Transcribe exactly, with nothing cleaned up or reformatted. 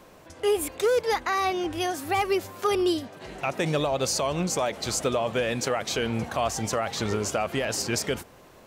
It's good and it was very funny. I think a lot of the songs, like just a lot of the interaction, cast interactions and stuff, yes, it's good.